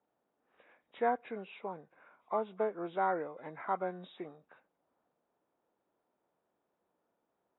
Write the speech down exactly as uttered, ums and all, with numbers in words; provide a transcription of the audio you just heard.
Chia Chun-Shuan, Osbert Rozario, and Harbans Singh.